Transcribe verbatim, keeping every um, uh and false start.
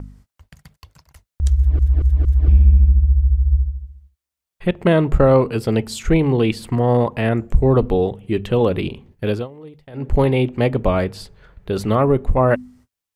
Hitman Pro is an extremely small and portable utility. It is only ten point eight megabytes, does not require